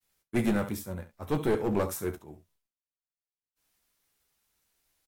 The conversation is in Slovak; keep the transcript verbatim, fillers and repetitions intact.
vidie napísané. A toto je oblak svedkov.